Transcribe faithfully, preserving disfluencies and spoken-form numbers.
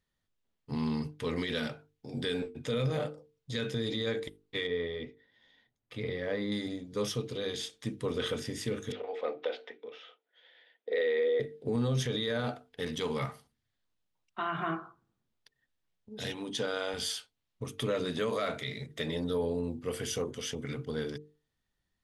Mm, pues mira, de entrada ya te diría que, que, que hay dos o tres tipos de ejercicios que son fantásticos. Eh, uno sería el yoga. Ajá. Hay muchas posturas de yoga que teniendo un profesor pues siempre le puede